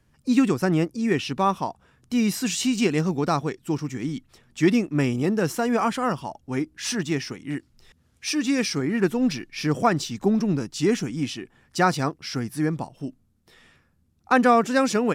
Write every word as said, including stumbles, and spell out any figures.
一九九三年一月十八号，第四十七届联合国大会作出决议，决定每年的三月二十二号为世界水日。世界水日的宗旨是唤起公众的节水意识，加强水资源保护。按照浙江省委